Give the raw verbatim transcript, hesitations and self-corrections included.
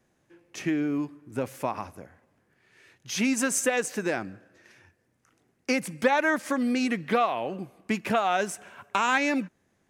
to the Father. Jesus says to them, it's better for me to go because I am